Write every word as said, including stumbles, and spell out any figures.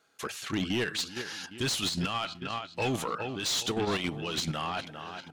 for three years. This was not not over. This story was not